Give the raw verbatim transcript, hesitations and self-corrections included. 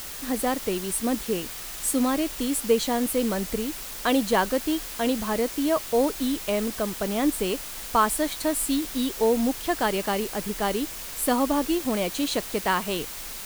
हजार तेवीस मध्ये सुमारे तीस देशांचे मंत्री आणि जागतिक आणि भारतीय ओईएम कंपन्यांचे पासष्ट सीईओ मुख्य कार्यकारी अधिकारी सहभागी होण्याची शक्यता आहे.